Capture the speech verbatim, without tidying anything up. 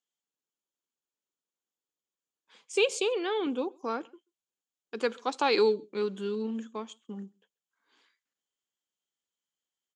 Sim, sim, não, dou, claro. Até porque lá está, eu eu de legumes gosto muito.